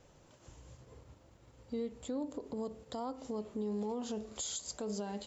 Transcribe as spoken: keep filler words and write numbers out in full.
youtube вот так вот не может сказать